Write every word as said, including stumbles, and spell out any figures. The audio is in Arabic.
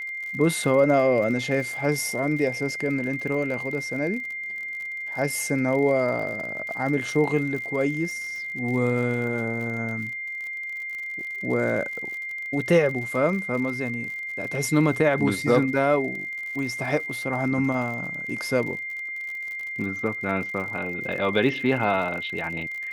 بص، هو انا اه انا شايف، حاسس عندي احساس كده ان الانتر هو اللي هياخدها السنه دي. حاسس ان هو عامل شغل كويس و و وتعبوا، فاهم فاهم قصدي يعني. تحس ان هم تعبوا السيزون بالظبط. ده و... ويستحقوا الصراحه ان هم يكسبوا. بالظبط يعني الصراحة، أو باريس فيها ش- يعني